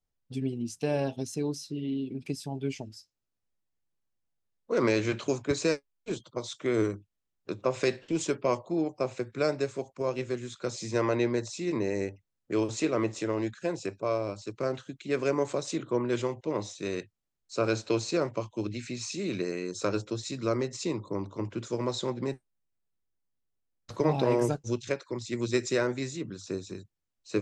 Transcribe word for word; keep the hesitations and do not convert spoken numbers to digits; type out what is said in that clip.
du ministère, et c'est aussi une question de chance. Oui, mais je trouve que c'est juste parce que tu as fait tout ce parcours, tu as fait plein d'efforts pour arriver jusqu'à sixième année médecine et, et aussi la médecine en Ukraine, c'est pas, c'est pas un truc qui est vraiment facile comme les gens pensent. C'est, ça reste aussi un parcours difficile et ça reste aussi de la médecine, comme, comme toute formation de médecine. Quand Ah, on exact. vous traite comme si vous étiez invisible, c'est, c'est, c'est